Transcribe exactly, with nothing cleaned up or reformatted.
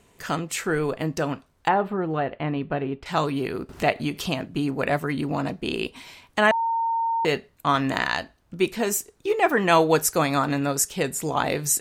come true, and don't ever let anybody tell you that you can't be whatever you want to be. And I it on that because you never know what's going on in those kids' lives.